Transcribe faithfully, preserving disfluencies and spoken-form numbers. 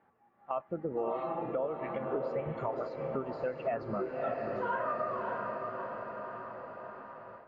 After the war, Doll returned to Saint Thomas to research asthma.